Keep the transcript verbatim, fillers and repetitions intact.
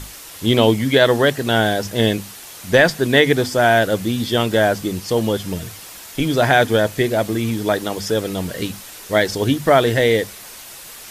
You know, you got to recognize, and that's the negative side of these young guys getting so much money. He was a high draft pick. I believe he was like number seven, number eight, right? So he probably had